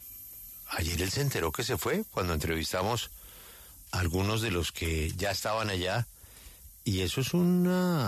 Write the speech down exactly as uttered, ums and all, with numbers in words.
Ayer él se enteró que se fue cuando entrevistamos a algunos de los que ya estaban allá, y eso es una